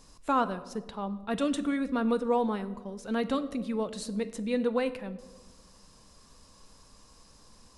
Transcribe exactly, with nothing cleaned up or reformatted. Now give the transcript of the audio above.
"Father," said Tom, "I don't agree with my mother or my uncles, and I don't think you ought to submit to be under Wakeham."